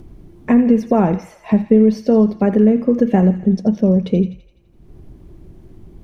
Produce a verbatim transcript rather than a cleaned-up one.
and his wife's have been restored by the local development authority.